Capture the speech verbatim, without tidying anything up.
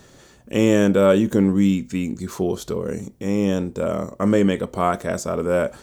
And uh, you can read the, the full story. And uh, I may make a podcast out of that.